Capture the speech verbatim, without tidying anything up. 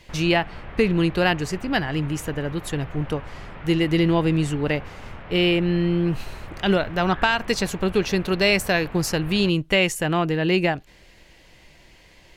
per il monitoraggio settimanale in vista dell'adozione appunto delle, delle nuove misure. E, allora, da una parte c'è soprattutto il centrodestra con Salvini in testa, no, della Lega,